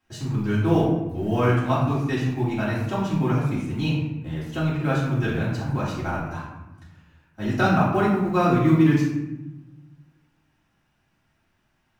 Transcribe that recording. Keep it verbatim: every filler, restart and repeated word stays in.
하신 분들도 오월 종합소득세 신고 기간에 수정 신고를 할 수 있으니 네, 수정이 필요하신 분들은 참고하시기 바랍니다. 일단 맞벌이 부부가 의료비를